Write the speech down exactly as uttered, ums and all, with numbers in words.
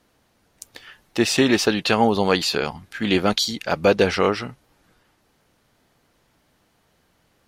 Tessé laissa du terrain aux envahisseurs, puis les vainquit à Badajoz.